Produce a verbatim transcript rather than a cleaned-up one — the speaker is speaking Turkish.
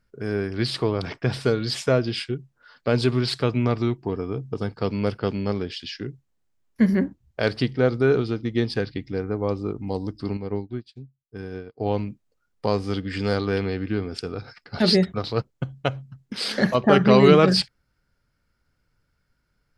Ee, risk olarak dersen risk sadece şu. Bence bu risk kadınlarda yok bu arada. Zaten kadınlar kadınlarla eşleşiyor. Hı hı. Erkeklerde özellikle genç erkeklerde bazı mallık durumları olduğu için e, o an bazıları gücünü ayarlayamayabiliyor mesela karşı Tabii. tarafa. Hatta Tahmin kavgalar ediyorum.